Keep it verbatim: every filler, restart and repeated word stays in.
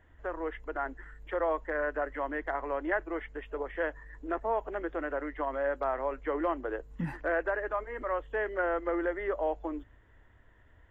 رشد بدن، چرا که در جامعه که عقلانیت رشد داشته باشه نفاق نمیتونه در اون جامعه به هر حال جولان بده. در ادامه مراسم مولوی آخوند